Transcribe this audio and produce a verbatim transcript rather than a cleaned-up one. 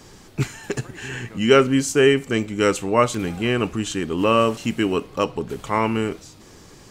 You guys be safe. Thank you guys for watching again. Appreciate the love. Keep it with, up with the comments.